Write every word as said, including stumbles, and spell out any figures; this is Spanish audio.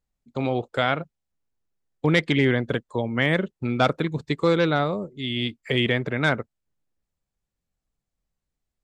como buscar un equilibrio entre comer, darte el gustico del helado y, e ir a entrenar.